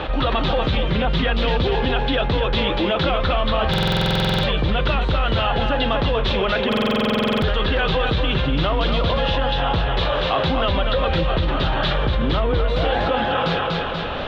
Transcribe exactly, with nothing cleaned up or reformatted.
kula makofi, minafia no, minafia godi, unakaa kama unakaa sana, uzani makochi, wanakimbia tokea Ghost City, na wanyoosha, hakuna madobi, na wewe seka.